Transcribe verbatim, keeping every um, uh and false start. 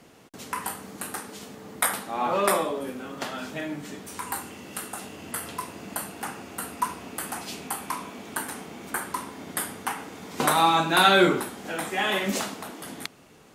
Ah. Oh, no, no, ten, six. Ah, no. That was the aim.